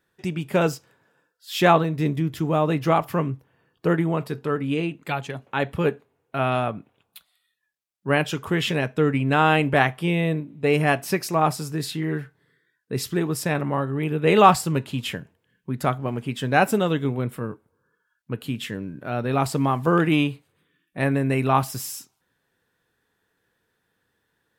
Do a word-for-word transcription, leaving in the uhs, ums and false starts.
because Sheldon didn't do too well. They dropped from thirty-one to thirty-eight. Gotcha. I put um, Rancho Christian at thirty-nine back in. They had six losses this year. They split with Santa Margarita. They lost to McEachern. We talk about McEachern. That's another good win for McEachern. Uh, they lost to Montverde, and then they lost to